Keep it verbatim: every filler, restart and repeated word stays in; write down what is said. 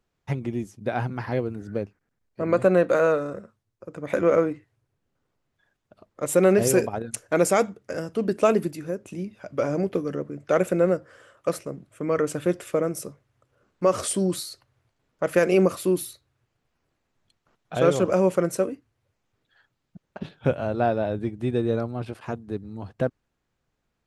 انجليزي ده اهم حاجه بالنسبه لي. عامة فاهمني؟ هيبقى هتبقى حلوة قوي. اصل انا ايوه نفسي، بعدين. انا ساعات على طول بيطلع لي فيديوهات ليه بقى هموت اجربه. انت عارف ان انا اصلا في مرة سافرت فرنسا مخصوص؟ عارف يعني ايه مخصوص؟ عشان اشرب ايوه. قهوة فرنساوي. لا لا، دي جديده دي، انا اول مره اشوف حد مهتم